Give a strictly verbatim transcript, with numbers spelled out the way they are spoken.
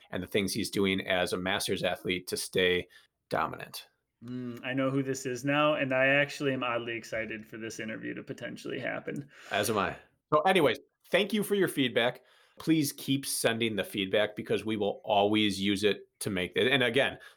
and the things he's doing as a Masters athlete to stay dominant. Mm, I know who this is now, and I actually am oddly excited for this interview to potentially happen. As am I. So anyways, thank you for your feedback. Please keep sending the feedback because we will always use it to make it. And again,